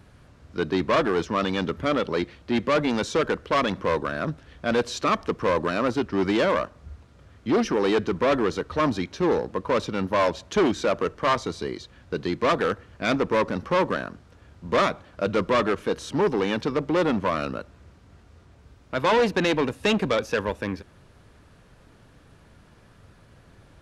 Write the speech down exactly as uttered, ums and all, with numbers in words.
The debugger is running independently, debugging the circuit plotting program, and it stopped the program as it drew the error. Usually, a debugger is a clumsy tool because it involves two separate processes, the debugger and the broken program. But a debugger fits smoothly into the B L I D environment. I've always been able to think about several things